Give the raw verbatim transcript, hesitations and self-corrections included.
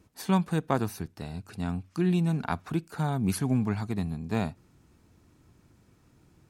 슬럼프에 빠졌을 때 그냥 끌리는 아프리카 미술 공부를 하게 됐는데